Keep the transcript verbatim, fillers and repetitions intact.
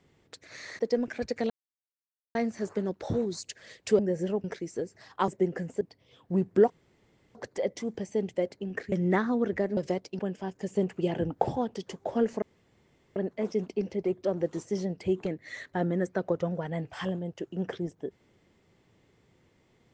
The Democratic Alliance has been opposed to the zero increases. I've been considered. We blocked a two percent V A T increase. And now regarding the V A T zero point five percent, we are in court to call for an urgent interdict on the decision taken by Minister Godongwana in Parliament to increase the